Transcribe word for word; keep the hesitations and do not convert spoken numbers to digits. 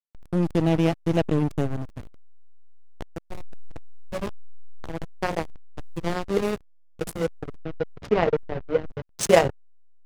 funcionaria de la provincia de Buenos Aires. Social,